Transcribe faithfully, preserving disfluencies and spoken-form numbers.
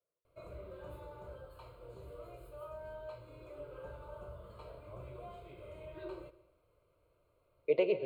এটা কি